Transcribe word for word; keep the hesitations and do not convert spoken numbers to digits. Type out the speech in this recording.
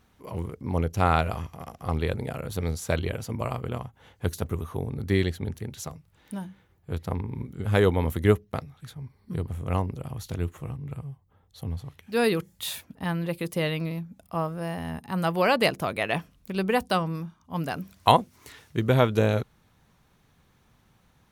av monetära anledningar, som en säljare som bara vill ha högsta provision. Det är liksom inte intressant. Nej. Utan här jobbar man för gruppen, liksom. Mm. Jobbar för varandra och ställer upp för varandra och sådana saker. Du har gjort en rekrytering av eh, en av våra deltagare. Vill du berätta om, om den? Ja, vi behövde